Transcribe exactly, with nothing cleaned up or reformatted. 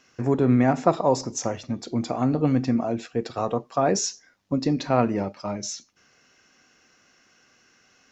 Er wurde mehrfach ausgezeichnet, unter anderem mit dem Alfred-Radok-Preis und dem Thalia-Preis.